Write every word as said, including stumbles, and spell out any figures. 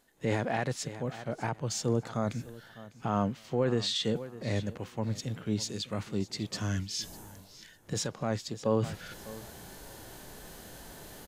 They have added support for Apple Silicon um, for this chip, and the performance increase is roughly two times. This applies to both